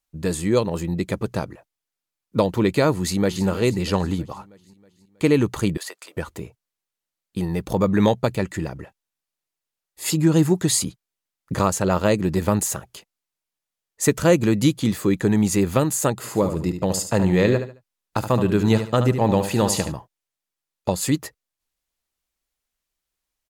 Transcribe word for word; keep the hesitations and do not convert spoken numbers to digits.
d'azur dans une décapotable. Dans tous les cas, vous imaginerez des gens libres. Quel est le prix de cette liberté? Il n'est probablement pas calculable. Figurez-vous que si, grâce à la règle des vingt-cinq. Cette règle dit qu'il faut économiser vingt-cinq fois vos dépenses annuelles afin de devenir indépendant financièrement. Ensuite,